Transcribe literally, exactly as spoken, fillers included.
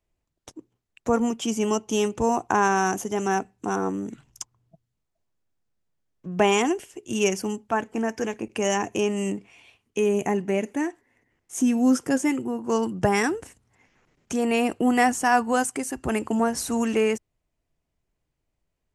por muchísimo tiempo a, se llama am, Banff y es un parque natural que queda en eh, Alberta. Si buscas en Google Banff, tiene unas aguas que se ponen como azules.